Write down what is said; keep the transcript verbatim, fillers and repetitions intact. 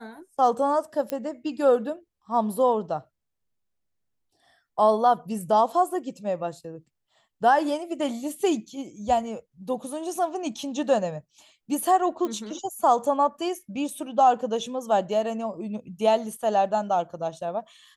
Ha. Saltanat kafede bir gördüm Hamza orada. Allah, biz daha fazla gitmeye başladık. Daha yeni, bir de lise iki, yani dokuzuncu sınıfın ikinci dönemi. Biz her okul Hı hı. çıkışı saltanattayız. Bir sürü de arkadaşımız var. Diğer hani o ünü- diğer liselerden de arkadaşlar var.